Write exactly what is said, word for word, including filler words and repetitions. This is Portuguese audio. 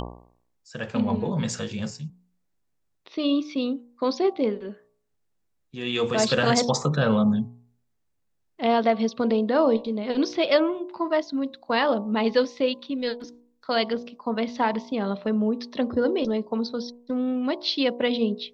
Será que é uma boa Uhum. mensagem assim? Sim, sim, com certeza. E aí eu vou Eu acho esperar que a ela, res- resposta dela, né? ela deve responder ainda hoje, né? Eu não sei, eu não converso muito com ela, mas eu sei que meus colegas que conversaram, assim, ela foi muito tranquila mesmo, é como se fosse uma tia pra gente.